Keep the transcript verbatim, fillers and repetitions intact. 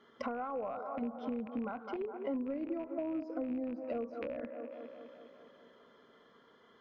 Tarawa and Kiribati, and radio phones are used elsewhere.